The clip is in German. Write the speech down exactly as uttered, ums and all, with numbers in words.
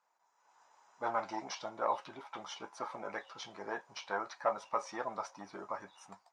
Wenn man Gegenstände auf die Lüftungsschlitze von elektrischen Geräten stellt, kann es passieren, dass diese überhitzen.